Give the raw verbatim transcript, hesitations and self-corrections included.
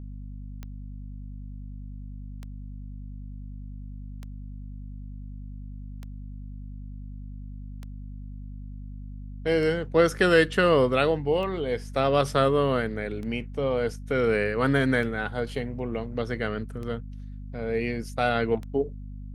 Eh, pues que de hecho Dragon Ball está basado en el mito este de, bueno, en el ajá, Shen Wulong, básicamente, o sea, ahí está Goku.